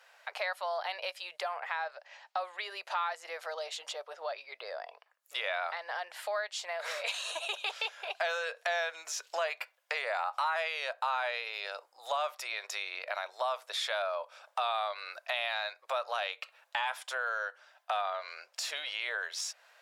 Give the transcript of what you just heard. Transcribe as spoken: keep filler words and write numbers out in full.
careful, and if you don't have a really positive relationship with what you're doing. Yeah. And unfortunately... and, and, like, yeah, I I love D and D, and I love the show, um, and but, like, after um, two years...